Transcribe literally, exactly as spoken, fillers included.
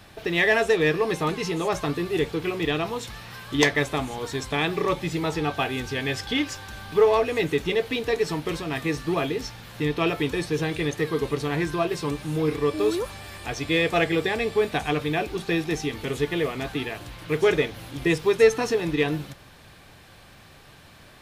Tenía ganas de verlo, me estaban diciendo bastante en directo que lo miráramos. Y acá estamos, están rotísimas en apariencia. En skills, probablemente tiene pinta que son personajes duales. Tiene toda la pinta y ustedes saben que en este juego personajes duales son muy rotos. Así que para que lo tengan en cuenta, a la final ustedes deciden, pero sé que le van a tirar. Recuerden, después de esta se vendrían